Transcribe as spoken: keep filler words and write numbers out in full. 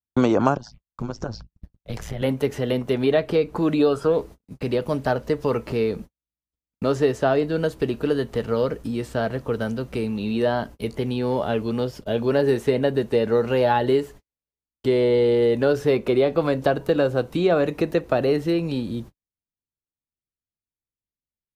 Me llamas, ¿cómo estás? Excelente, excelente. Mira qué curioso. Quería contarte porque, no sé, estaba viendo unas películas de terror y estaba recordando que en mi vida he tenido algunos, algunas escenas de terror reales que, no sé, quería comentártelas a ti, a ver qué te parecen y, y